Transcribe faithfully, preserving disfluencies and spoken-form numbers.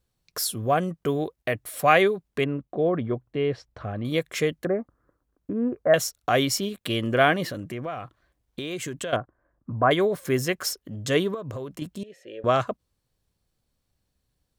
six one two at five pin code युक्ते स्थानीयक्षेत्रे ई.एस्.ऐ.सी.केन्द्राणि सन्ति वा येषु च बायोफिसिक्स् जैवभौतिकी सेवाः